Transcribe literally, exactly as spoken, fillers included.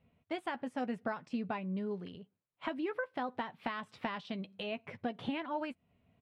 This episode is brought to you by Nuuly. Have you ever felt that fast fashion ick, but can't always